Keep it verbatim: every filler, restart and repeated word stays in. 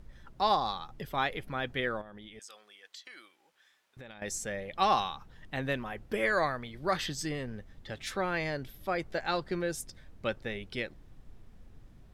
ah. If I if my bear army is only a two, then I say, ah. And then my bear army rushes in to try and fight the alchemist, but they get